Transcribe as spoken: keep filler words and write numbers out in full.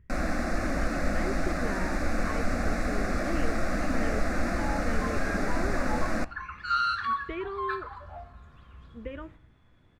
They don't, they don't